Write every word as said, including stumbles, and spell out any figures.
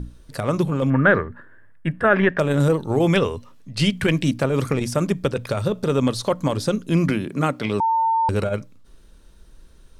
கலந்து கொள்ள முன்னர் இத்தாலிய தலைநகர் ரோமில் ஜி டுவெண்டி தலைவர்களை சந்திப்பதற்காக பிரதமர் ஸ்காட் மாரிசன் இன்று நாட்டில் இருக்கிறார்.